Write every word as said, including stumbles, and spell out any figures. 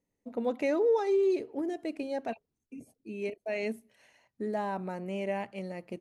Como que hubo ahí una pequeña parálisis y esa es la manera en la que